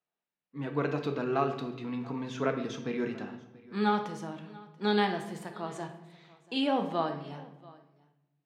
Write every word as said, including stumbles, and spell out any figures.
Mi ha guardato dall'alto di un'incommensurabile superiorità. No, tesoro, non è la stessa cosa. Io ho voglia.